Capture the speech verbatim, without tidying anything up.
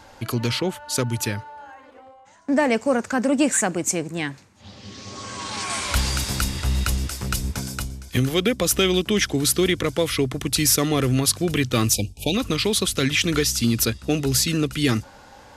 и Колдашов. События. Далее коротко о других событиях дня. эм вэ дэ поставила точку в истории пропавшего по пути из Самары в Москву британца. Фанат нашелся в столичной гостинице. Он был сильно пьян.